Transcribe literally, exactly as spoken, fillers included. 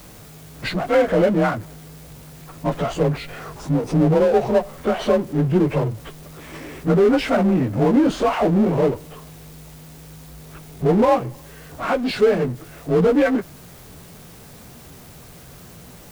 مش محتاجه كلام يعني، ما بتحصلش. في مباراه اخرى تحصل نديله طرد. ما بقيناش فاهمين هو مين الصح ومين الغلط. والله محدش فاهم هو ده بيعمل